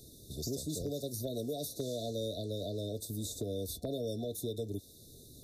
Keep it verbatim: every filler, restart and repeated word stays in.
Wyszliśmy na tak zwane miasto, ale, ale, ale oczywiście wspaniałe emocje, dobry